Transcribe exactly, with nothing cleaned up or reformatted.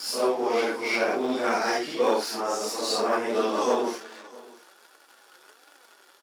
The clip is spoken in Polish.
Sokół rzekł, że Unia I P box ma zastosowanie do dochodów